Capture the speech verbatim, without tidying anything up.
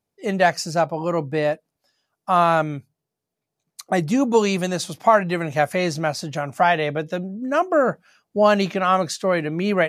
index is up a little bit. Um, I do believe, and this was part of Dividend Cafe's message on Friday, but the number one economic story to me right